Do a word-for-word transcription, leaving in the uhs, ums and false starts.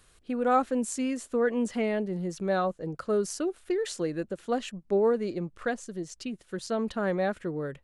He would often seize Thornton's hand in his mouth and close so fiercely that the flesh bore the impress of his teeth for some time afterward.